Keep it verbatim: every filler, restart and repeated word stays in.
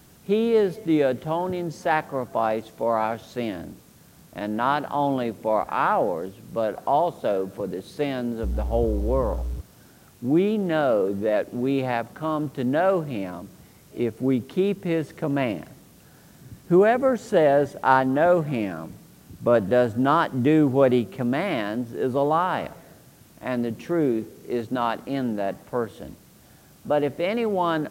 He is the atoning sacrifice for our sins, and not only for ours, but also for the sins of the whole world. We know that we have come to know Him if we keep His command. Whoever says, I know Him, but does not do what He commands is a liar, and the truth is not in that person. But if anyone